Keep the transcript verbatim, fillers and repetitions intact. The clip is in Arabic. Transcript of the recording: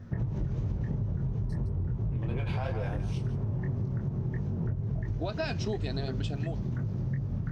من غير حاجه يعني. وقتها نشوف يعني، مش هنموت.